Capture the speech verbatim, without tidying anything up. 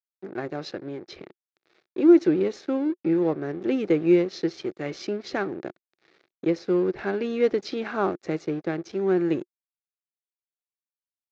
来到神面前。因为主耶稣与我们立的约是写在心上的，耶稣他立约的记号在这一段经文里。